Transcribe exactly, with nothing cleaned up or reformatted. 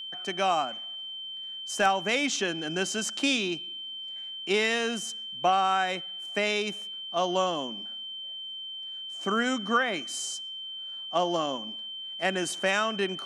to God. Salvation, and this is key, is by faith alone, through grace alone, and is found in